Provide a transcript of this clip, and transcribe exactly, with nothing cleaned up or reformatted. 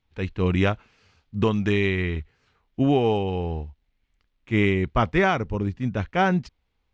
esta historia, donde hubo que patear por distintas canchas.